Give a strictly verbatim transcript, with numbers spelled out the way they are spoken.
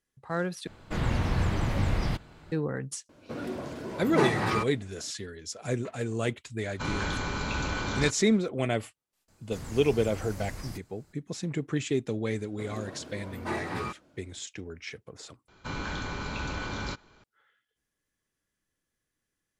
part of Stewards. I really enjoyed this series. I I liked the idea, and it seems that when I've the little bit I've heard back from people, people seem to appreciate the way that we are expanding the idea of being a stewardship of something.